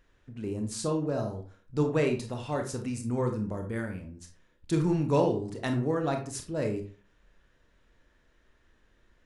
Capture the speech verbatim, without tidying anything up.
and so well the way to the hearts of these northern barbarians, to whom gold and warlike display